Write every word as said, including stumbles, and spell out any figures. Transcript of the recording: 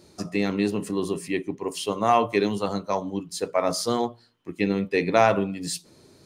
tem a mesma filosofia que o profissional, queremos arrancar um muro de separação, porque não integrar, unir